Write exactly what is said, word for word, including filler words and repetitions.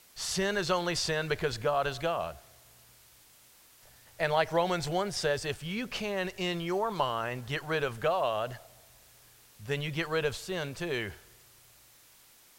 Sin is only sin because God is God. And like Romans one says, if you can, in your mind, get rid of God, then you get rid of sin too.